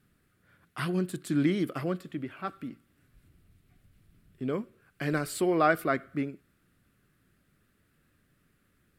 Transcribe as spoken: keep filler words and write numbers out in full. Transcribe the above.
I wanted to live. I wanted to be happy. You know? And I saw life like being